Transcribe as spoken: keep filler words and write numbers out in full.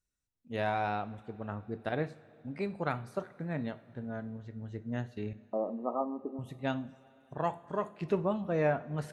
Ya meskipun aku gitaris, mungkin kurang sreg dengan ya dengan musik-musiknya sih. Kalau misalkan musik-musik yang rock-rock gitu Bang, kayak nges